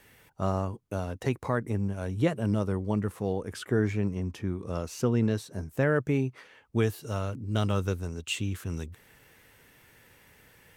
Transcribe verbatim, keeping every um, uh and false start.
uh, uh, take part in uh, yet another wonderful excursion into uh, silliness and therapy with uh, none other than the chief and the